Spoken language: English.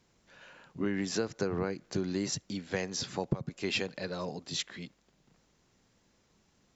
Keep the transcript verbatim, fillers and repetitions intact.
We reserve the right to list events for publication at our discretion.